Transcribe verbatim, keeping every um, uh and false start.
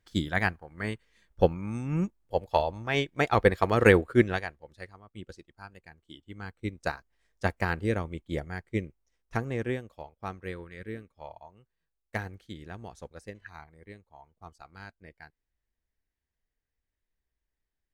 ขี่แล้วกันผมไม่ผมผมขอไม่ไม่เอาเป็นคำว่าเร็วขึ้นแล้วกันผมใช้คำว่ามีประสิทธิภาพในการขี่ที่มากขึ้นจากจากการที่เรามีเกียร์มากขึ้นทั้งในเรื่องของความเร็วในเรื่องของการขี่แล้วเหมาะสมกับเส้นทางในเรื่องของความสามารถในการ